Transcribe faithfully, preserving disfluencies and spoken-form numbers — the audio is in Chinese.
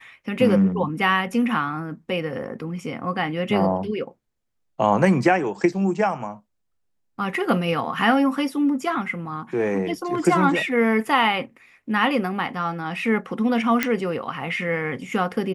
像这个都是我嗯，们家经常备的东西，我感觉这个哦都有。哦，那你家有黑松露酱吗？啊，这个没有，还要用黑松露酱是吗？那黑对，松这露酱黑松酱。是在哪里能买到呢？是普通的超市就有，还是需要特地